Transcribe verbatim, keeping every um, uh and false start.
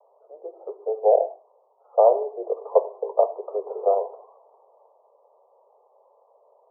Viele zur Saison scheinen jedoch trotzdem abgekühlt zu sein.